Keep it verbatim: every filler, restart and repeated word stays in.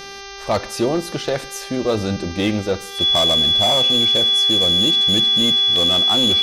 Fraktionsgeschäftsführer sind im Gegensatz zu parlamentarischen Geschäftsführern nicht Mitglied, sondern angestellt.